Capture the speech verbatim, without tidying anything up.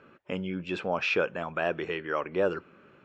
and you just want to shut down bad behavior altogether.